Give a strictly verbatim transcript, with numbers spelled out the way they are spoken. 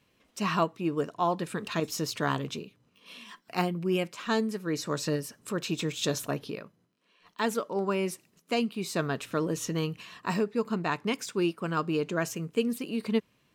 to help you with all different types of strategy. And we have tons of resources for teachers just like you. As always, thank you so much for listening. I hope you'll come back next week when I'll be addressing things that you can